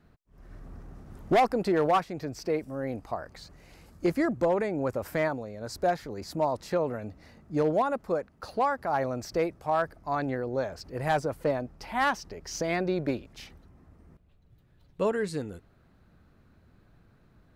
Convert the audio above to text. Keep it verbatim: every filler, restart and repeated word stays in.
Welcome to your Washington State Marine Parks. If you're boating with a family, and especially small children, you'll want to put Clark Island State Park on your list. It has a fantastic sandy beach. Boaters in the